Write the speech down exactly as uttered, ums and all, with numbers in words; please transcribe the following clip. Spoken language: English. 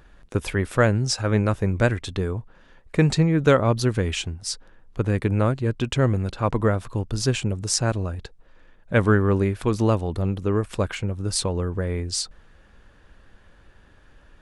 The three friends, having nothing better to do, continued their observations, but they could not yet determine the topographical position of the satellite. Every relief was leveled under the reflection of the solar rays.